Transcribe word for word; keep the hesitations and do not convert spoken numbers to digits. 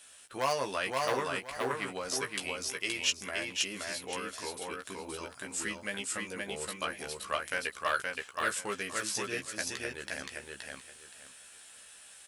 To alike, however, like, however he was the king, was the aged man, gave his oracles with goodwill, and freed many from their woes by his prophetic art. Wherefore they visited and tended him.